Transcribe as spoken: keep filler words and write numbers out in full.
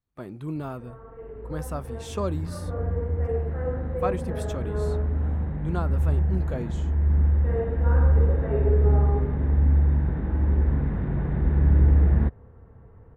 Bem, do nada, começa a vir chouriço, vários tipos de chouriço. Do nada vem um queijo.